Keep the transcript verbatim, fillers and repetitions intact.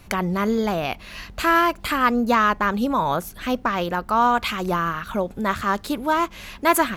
กันนั่นแหละถ้าทานยาตามที่หมอให้ไปแล้วก็ทายาครบนะคะคิดว่าน่าจะหา